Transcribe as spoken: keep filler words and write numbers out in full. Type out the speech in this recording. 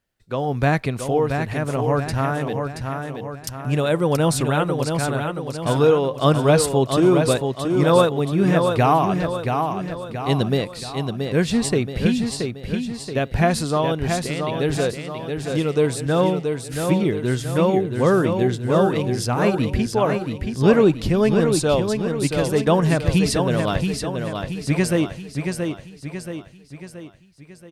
going back and going forth back and having and a hard time, and, hard time and, you know, everyone else you know, around him was kind of a little unrestful too. But you know what? When you have God, God in the mix, in the mix, there's just a peace that passes all understanding. There's a, there's a, you know, there's no, there's no fear, there's no worry, there's no anxiety. People are literally killing themselves because they don't have peace in their life. Because they, because they, because they, because they, because they.